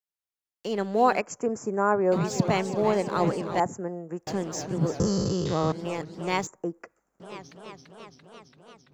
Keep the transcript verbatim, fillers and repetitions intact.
In a more extreme scenario, we spend more than our investment returns. We will eat our nest egg.